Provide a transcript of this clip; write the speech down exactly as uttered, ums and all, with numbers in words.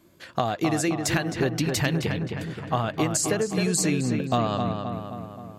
Uh, it is a, ten, a D ten game. Uh, instead of using um,